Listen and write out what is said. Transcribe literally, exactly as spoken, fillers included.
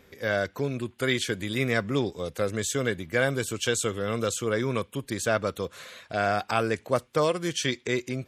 eh, conduttrice di Linea Blu, eh, trasmissione di grande successo che viene in onda su Rai uno tutti i sabato eh, alle quattordici, e in